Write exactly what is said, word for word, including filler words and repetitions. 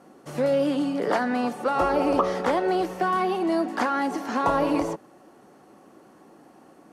Free, let me fly, let me find new kinds of highs.